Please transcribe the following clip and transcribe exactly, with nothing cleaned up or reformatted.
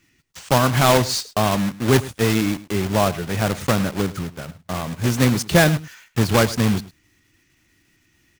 farmhouse um, with a, a lodger. They had a friend that lived with them. Um, his name was Ken. His wife's name was